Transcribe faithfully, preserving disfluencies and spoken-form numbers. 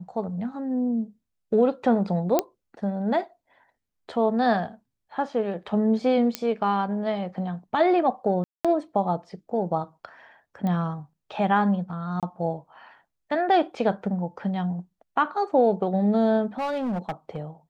많거든요. 한 오 육천 원 정도 드는데 저는 사실 점심시간을 그냥 빨리 먹고 쉬고 싶어 가지고 막 그냥 계란이나 뭐 샌드위치 같은 거 그냥 싸가서 먹는 편인 것 같아요.